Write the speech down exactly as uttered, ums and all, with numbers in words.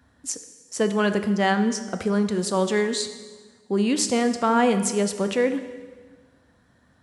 said one of the condemned, appealing to the soldiers. "Will you stand by and see us butchered?"